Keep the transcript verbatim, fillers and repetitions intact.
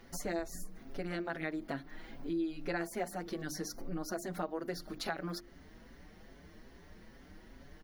Gracias, querida Margarita, y gracias a quienes nos, nos hacen favor de escucharnos.